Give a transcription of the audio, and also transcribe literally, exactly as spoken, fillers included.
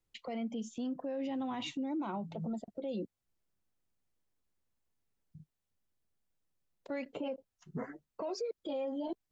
de quarenta e cinco eu já não acho normal, pra começar por aí. Porque, com certeza,